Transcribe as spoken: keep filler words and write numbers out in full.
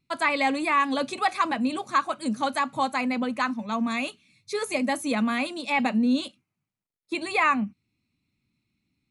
พอใจแล้วหรือยังเราคิดว่าทำแบบนี้ลูกค้าคนอื่นเขาจะพอใจในบริการของเราไหมชื่อเสียงจะเสียไหมมีแอร์แบบนี้คิดหรือยัง